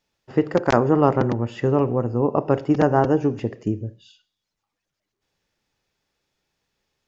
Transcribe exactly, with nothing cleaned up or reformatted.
El fet que causa la renovació del guardó a partir de dades objectives.